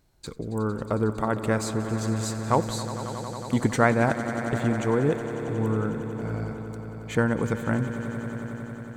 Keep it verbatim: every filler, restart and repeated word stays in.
or other podcast services helps. You could try that if you enjoyed it, or uh, sharing it with a friend.